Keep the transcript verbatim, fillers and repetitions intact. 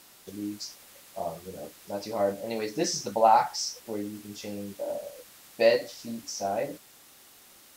the leaves. Um, you know, not too hard. Anyways, this is the blocks where you can change uh, bed, feet, side.